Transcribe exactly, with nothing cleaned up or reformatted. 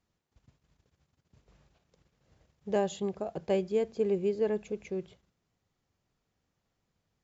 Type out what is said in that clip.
дашенька отойди от телевизора чуть чуть